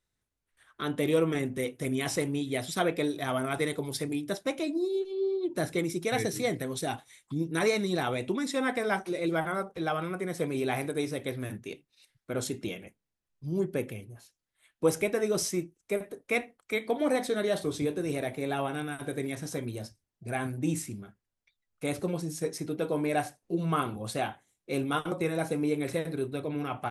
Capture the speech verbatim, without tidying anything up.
Anteriormente tenía semillas. Tú sabes que la banana tiene como semillitas pequeñitas que ni siquiera se Sí. sienten. O sea, nadie ni la ve. Tú mencionas que la, el banana, la banana tiene semillas y la gente te dice que es mentira. Pero sí tiene. Muy pequeñas. Pues, ¿qué te digo? Si, ¿qué, qué, qué- cómo reaccionarías tú si yo te dijera que la banana te tenía esas semillas grandísimas? Que es como si, se- si tú te comieras un mango. O sea, el mango tiene la semilla en el centro y tú te comes una